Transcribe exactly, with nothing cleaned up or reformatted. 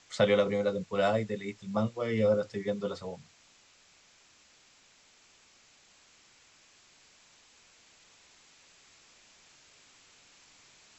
salió la primera temporada y te leíste el manga y ahora estoy viendo la segunda.